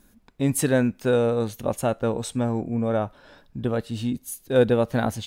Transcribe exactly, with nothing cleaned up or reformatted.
incident z dvacátého osmého února devatenáct set